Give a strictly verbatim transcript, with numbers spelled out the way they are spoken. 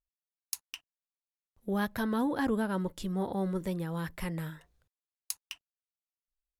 Wa Kamau arugaga mũkimo o mũthenya wa kana.